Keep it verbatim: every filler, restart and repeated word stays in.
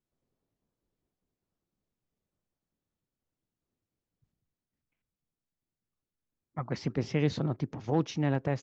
Ma questi pensieri sono tipo voci nella testa